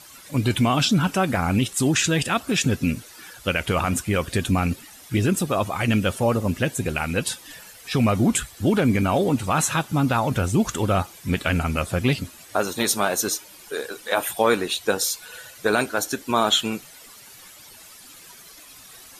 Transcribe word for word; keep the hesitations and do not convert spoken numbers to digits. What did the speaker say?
Und Dithmarschen hat da gar nicht so schlecht abgeschnitten. Redakteur Hans-Georg Dittmann, wir sind sogar auf einem der vorderen Plätze gelandet. Schon mal gut. Wo denn genau und was hat man da untersucht oder miteinander verglichen? Also zunächst mal, es ist äh, erfreulich, dass der Landkreis Dithmarschen